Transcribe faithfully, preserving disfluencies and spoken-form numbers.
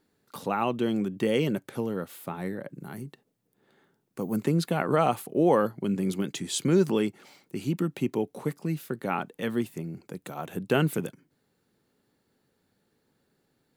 cloud during the day and a pillar of fire at night. But when things got rough, or when things went too smoothly, the Hebrew people quickly forgot everything that God had done for them.